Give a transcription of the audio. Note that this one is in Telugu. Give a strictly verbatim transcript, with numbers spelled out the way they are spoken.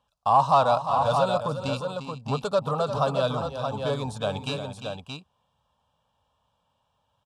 ఆహార డజన్ల కొద్దీ ముతక తృణధాన్యాలు ఉపయోగించడానికి